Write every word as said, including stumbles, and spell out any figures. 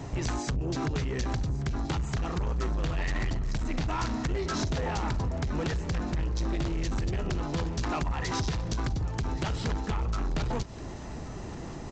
и смуглые. От здоровья была всегда отличная. Мне стаканчика неизменно был товарищ. Даже как такой